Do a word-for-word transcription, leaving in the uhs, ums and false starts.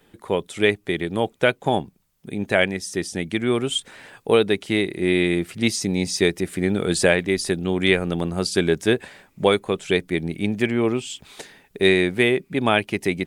kod rehberi nokta com internet sitesine giriyoruz. Oradaki e, Filistin İnisiyatifi'nin özelliği ise Nuriye Hanım'ın hazırladığı boykot rehberini indiriyoruz. E, ve bir markete git